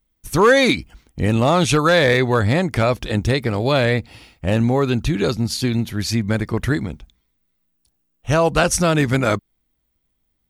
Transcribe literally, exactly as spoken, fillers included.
Three in lingerie were handcuffed and taken away, and more than two dozen students received medical treatment. Hell, that's not even a